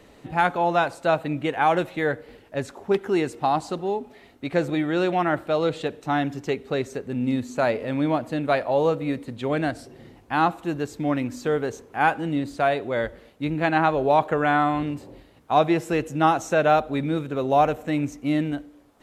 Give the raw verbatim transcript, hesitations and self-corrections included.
Pack all that stuff and get out of here as quickly as possible, because we really want our fellowship time to take place at the new site. And we want to invite all of you to join us after this morning's service at the new site, where you can kind of have a walk around. Obviously, it's not set up. We moved a lot of things in